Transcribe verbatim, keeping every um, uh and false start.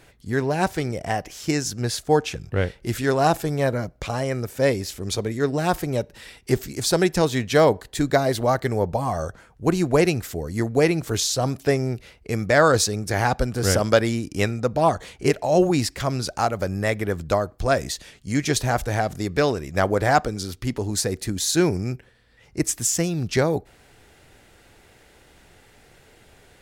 you're laughing at his misfortune. Right. If you're laughing at a pie in the face from somebody, you're laughing at, if if somebody tells you a joke, two guys walk into a bar, what are you waiting for? You're waiting for something embarrassing to happen to right. somebody in the bar. It always comes out of a negative, dark place. You just have to have the ability. Now, what happens is people who say too soon, it's the same joke.